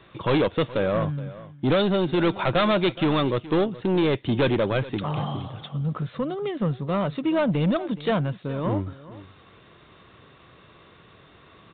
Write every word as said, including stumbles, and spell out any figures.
거의 없었어요. 음. 이런 선수를 과감하게 기용한 것도 승리의 비결이라고 할 수 있겠습니다. 아, 저는 그 손흥민 선수가 수비가 한 네 명 붙지 않았어요. 음.